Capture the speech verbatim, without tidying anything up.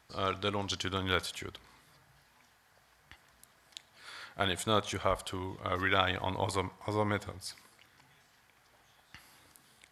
uh, the longitude and latitude. And if not, you have to uh, rely on other, other methods.